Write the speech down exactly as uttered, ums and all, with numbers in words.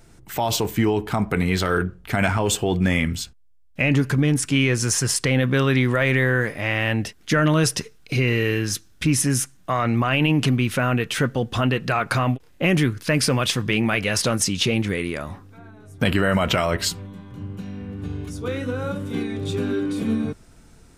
fossil fuel companies are kind of household names. Andrew Kaminsky is a sustainability writer and journalist. His pieces on mining can be found at triple pundit dot com. Andrew, thanks so much for being my guest on Sea Change Radio. Thank you very much, Alex. Sway the future to